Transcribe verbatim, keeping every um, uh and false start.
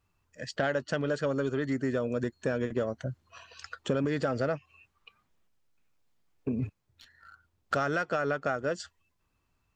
Start अच्छा मिला इसका मतलब थोड़ी जीत ही जाऊंगा, देखते हैं आगे क्या होता है। चलो मेरी चांस है ना। काला काला कागज,